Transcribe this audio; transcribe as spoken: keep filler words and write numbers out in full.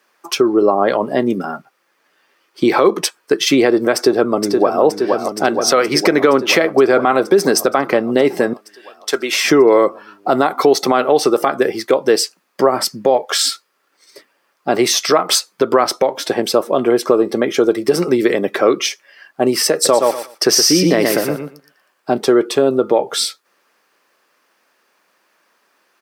to rely on any man. He hoped that she had invested her money well, and so he's going to go and check with her man of business, the banker Nathan, to be sure. And that calls to mind also the fact that he's got this brass box, and he straps the brass box to himself under his clothing to make sure that he doesn't leave it in a coach, and he sets off, off to, to see Nathan, Nathan and to return the box